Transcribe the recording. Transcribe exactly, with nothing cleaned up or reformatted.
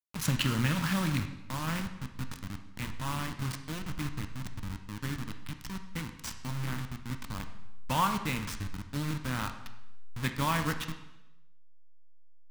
Thank you, Emil. How are you? I and I was all the big people who read the excellent hints on the American Youth Club by Dan Smith, all about the Guy Ritchie